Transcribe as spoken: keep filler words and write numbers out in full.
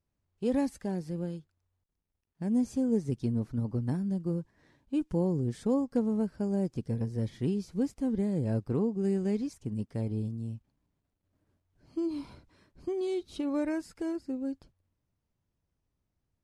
И рассказывай». Она села, закинув ногу на ногу, и полы шелкового халатика разошлись, выставляя округлые Ларискины колени. «Нечего рассказывать».